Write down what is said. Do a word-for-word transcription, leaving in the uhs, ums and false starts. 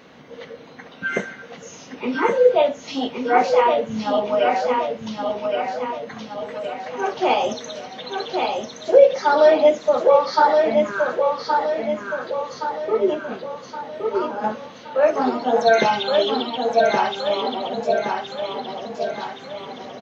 And how do you get a paintbrush out of nowhere? Out of nowhere? Out of nowhere? Okay. Okay. Do we color this football? Color this football? Color this football? Color. What do you think? What do you think? We're going to color it. We're going to color it.